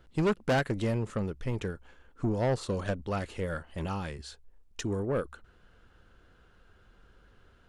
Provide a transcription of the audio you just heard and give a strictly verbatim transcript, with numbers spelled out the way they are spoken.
He looked back again from the painter, who also had black hair and eyes, to her work.